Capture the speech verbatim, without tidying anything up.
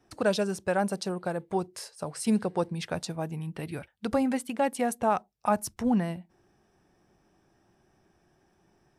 Încurajează speranța celor care pot sau simt că pot mișca ceva din interior. După investigația asta, ați spune